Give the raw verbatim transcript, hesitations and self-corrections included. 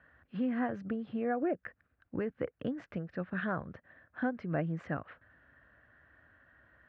He has been here a week, with the instinct of a hound, hunting by himself.